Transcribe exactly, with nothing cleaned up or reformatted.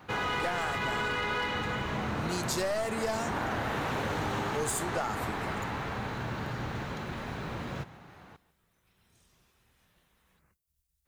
Ghana, Nigeria o Sudafrica?